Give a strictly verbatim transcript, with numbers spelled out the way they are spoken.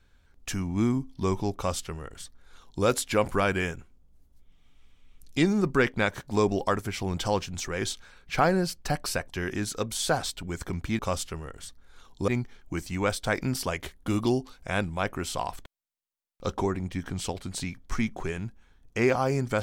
to woo local customers. Let's jump right in. In the breakneck global artificial intelligence race, China's tech sector is obsessed with competing customers, leading with U S titans like Google and Microsoft. According to consultancy Preqin, A I investors